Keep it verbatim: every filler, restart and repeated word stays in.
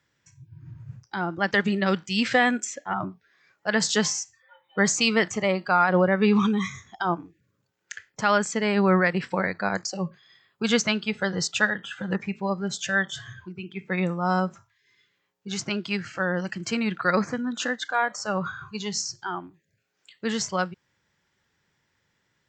Um, let there be no defense. Um, let us just receive it today, God. Whatever you want to um, tell us today, we're ready for it, God. So we just thank you for this church, for the people of this church. We thank you for your love. We just thank you for the continued growth in the church, God. So we just um, we just love you.